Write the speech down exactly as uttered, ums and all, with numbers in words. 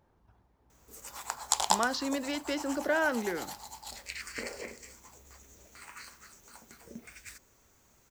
Маша и медведь, песенка про Англию.